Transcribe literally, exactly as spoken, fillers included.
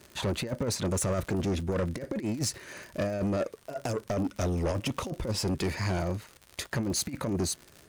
chairperson of the South African Jewish Board of Deputies, um, a, a, a logical person to have to come and speak on this